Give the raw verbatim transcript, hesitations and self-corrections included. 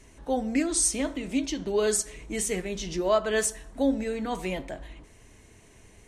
com mil cento e vinte e duas e servente de obras com mil e noventa.